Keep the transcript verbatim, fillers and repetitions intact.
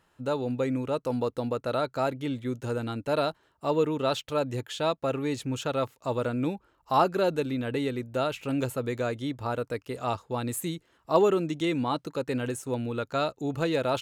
ಸಾವಿರದ ಒಂಬೈನೂರ ತೊಂಬತ್ತೊಂಬತ್ತರ ಕಾರ್ಗಿಲ್ ಯುದ್ಧದ ನಂತರ, ಅವರು ರಾಷ್ಟ್ರಾಧ್ಯಕ್ಷ ಪರ್ವೇಜ್ ಮುಷರಫ್ ಅವರನ್ನು ಆಗ್ರಾದಲ್ಲಿ ನಡೆಯಲಿದ್ದ ಶೃಂಗಸಭೆಗಾಗಿ ಭಾರತಕ್ಕೆ ಆಹ್ವಾನಿಸಿ, ಅವರೊಂದಿಗೆ ಮಾತುಕತೆ ನಡೆಸುವ ಮೂಲಕ ಉಭಯ ರಾಷ್ಟ್ರಗಳ